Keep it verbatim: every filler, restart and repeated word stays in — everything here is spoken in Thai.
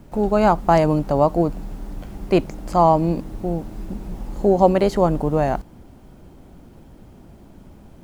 กูก็อยากไปมึงแต่ว่ากูติดซ้อมกูครูเขาไม่ได้ชวนกูด้วยอะ